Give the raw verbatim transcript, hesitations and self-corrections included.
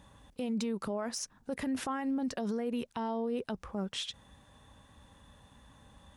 In due course, the confinement of Lady Aoi approached.